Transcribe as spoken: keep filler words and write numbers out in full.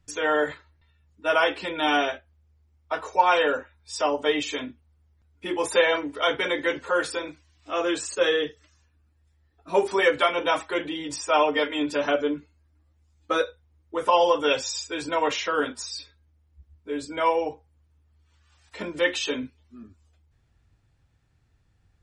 there that I can uh, acquire salvation. People say I'm, I've been a good person. Others say, hopefully I've done enough good deeds that'll get me into heaven. But with all of this, there's no assurance. There's no conviction.